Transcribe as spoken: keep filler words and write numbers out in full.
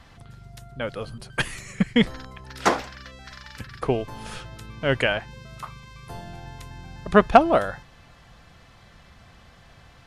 No, it doesn't. Cool. Okay. A propeller.